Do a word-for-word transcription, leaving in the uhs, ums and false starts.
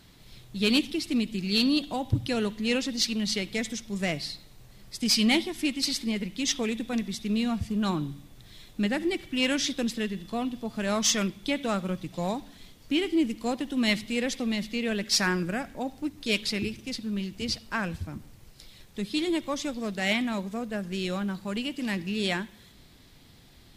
Γεννήθηκε στη Μυτιλήνη, όπου και ολοκλήρωσε τις γυμνασιακές του σπουδές. Στη συνέχεια φοιτήσε στην Ιατρική Σχολή του Πανεπιστημίου Αθηνών. Μετά την εκπλήρωση των στρατιωτικών του υποχρεώσεων και το αγροτικό, πήρε την ειδικότητα του μεευτήρα στο Μεευτήριο Αλεξάνδρα, όπου και εξελίχθηκε σε επιμελητής Α. Το χίλια εννιακόσια ογδόντα ένα ογδόντα δύο αναχωρεί για την Αγγλία